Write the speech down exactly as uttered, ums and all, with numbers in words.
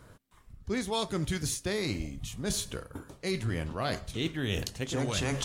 Please welcome to the stage, Mister Adrian Wright. Adrian, take it away. Check, check.